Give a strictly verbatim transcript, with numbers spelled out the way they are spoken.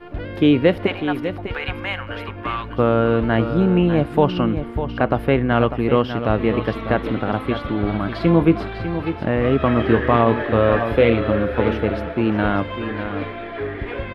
Και οι δεύτεροι είναι αυτοί που περιμένουν στον ΠΑΟΚ να γίνει εφόσον καταφέρει να ολοκληρώσει τα διαδικαστικά της μεταγραφής του Μαξίμοβιτς. Ε, είπαμε ότι ο ΠΑΟΚ θέλει τον ποδοσφαιριστή να